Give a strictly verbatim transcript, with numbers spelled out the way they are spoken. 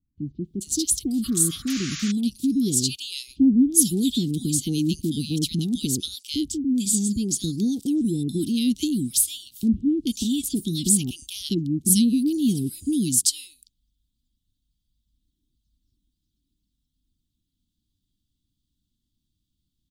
It's just a quick sample recording from my studio. So when I voice anything for you through the voice market, this is an example of the raw audio that you receive. And here's a five second gap so you can hear the ring noise too.